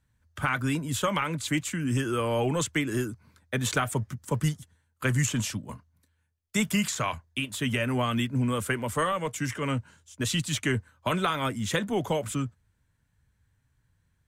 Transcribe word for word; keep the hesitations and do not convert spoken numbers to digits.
pakket ind i så mange tvetydigheder og underspillethed, at det slap for, forbi revycensuren. Det gik så indtil januar nitten femogfyrre, hvor tyskernes nazistiske håndlanger i Schalburg-korpset